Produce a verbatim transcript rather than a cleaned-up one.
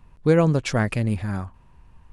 We're on the track anyhow.